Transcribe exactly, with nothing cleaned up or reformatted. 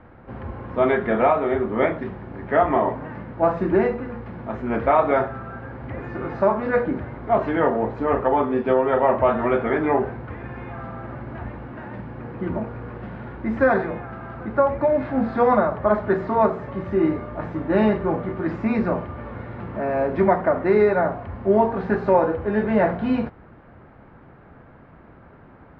Tá meio quebrado ainda, doente? De cama? Ó. O acidente? Acidentado, é? Só vir aqui. Não, você viu, o senhor acabou de me interromper agora para de mulher também de novo. Que bom. E Sérgio, então como funciona para as pessoas que se acidentam, que precisam é, de uma cadeira, um outro acessório? Ele vem aqui?